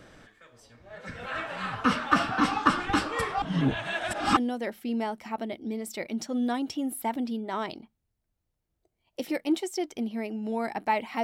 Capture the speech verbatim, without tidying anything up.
Another female cabinet minister until nineteen seventy-nine. If you're interested in hearing more about how